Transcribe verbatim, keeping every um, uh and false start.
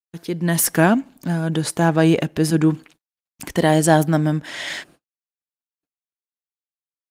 dneska dostávají epizodu, která je záznamem